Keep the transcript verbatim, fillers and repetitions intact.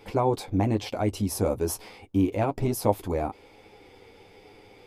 Cloud Managed I T Service, E R P Software.